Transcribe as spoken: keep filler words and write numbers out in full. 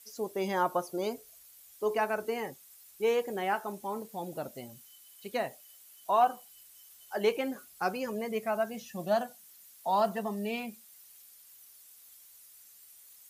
होते हैं आपस में तो क्या करते हैं, ये एक नया कंपाउंड फॉर्म करते हैं, ठीक है। और लेकिन अभी हमने देखा था कि शुगर और जब हमने